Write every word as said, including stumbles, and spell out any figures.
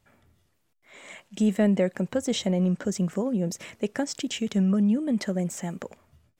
Given their composition and imposing volumes, they constitute a monumental ensemble.